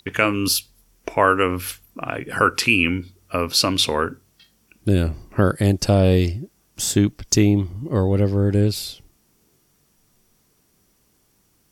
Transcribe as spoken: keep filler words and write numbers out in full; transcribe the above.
becomes part of uh, her team of some sort. Yeah, her anti-soup team or whatever it is.